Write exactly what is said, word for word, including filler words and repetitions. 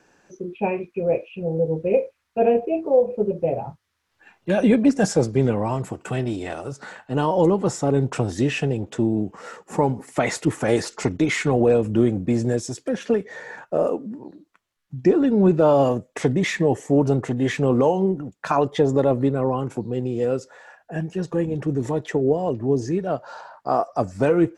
and change direction a little bit, but I think all for the better. Yeah, your business has been around for twenty years, and now all of a sudden transitioning to from face-to-face traditional way of doing business, especially uh, dealing with uh, traditional foods and traditional long cultures that have been around for many years, and just going into the virtual world. Was it a, a, a very